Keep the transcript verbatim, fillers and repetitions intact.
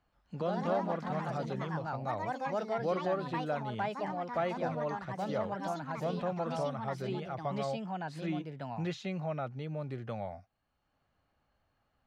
गन्धवर्धन हाजोनि मोखाङाव बरगर जिल्लानि पाइकमल खाथियाव गन्धवर्धन हाजोनि आफाङाव श्री नृसिंहनाथनि मन्दिर दङ।